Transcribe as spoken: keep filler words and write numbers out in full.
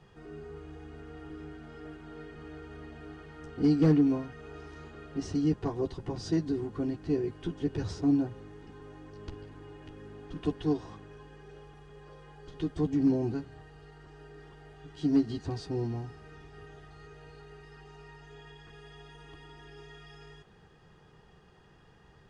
Et également, essayez par votre pensée de vous connecter avec toutes les personnes tout autour, tout autour du monde qui méditent en ce moment.